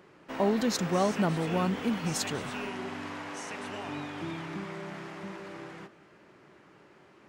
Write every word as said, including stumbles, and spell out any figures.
Oldest world number one in history.